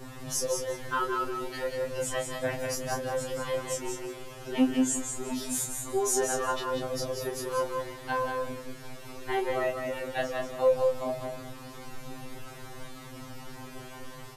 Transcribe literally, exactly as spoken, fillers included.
So, das heißt, breakfast dann das ist längst nichts große Erwartungen und so zu haben. Eine, also,